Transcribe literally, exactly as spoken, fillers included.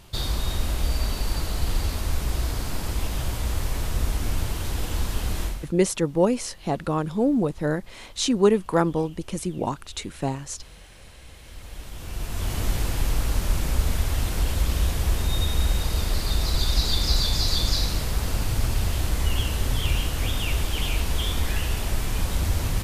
If Mister Boyce had gone home with her, she would have grumbled because he walked too fast.